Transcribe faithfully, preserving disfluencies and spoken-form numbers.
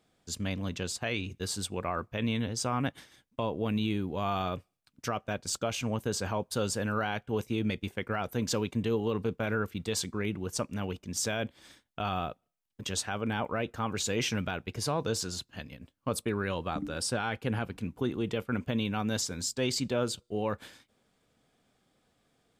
is mainly just, hey, this is what our opinion is on it. But when you uh, drop that discussion with us, it helps us interact with you, maybe figure out things that we can do a little bit better if you disagreed with something that we can said. Uh, just have an outright conversation about it, because all this is opinion. Let's be real about this. I can have a completely different opinion on this than Stacy does, or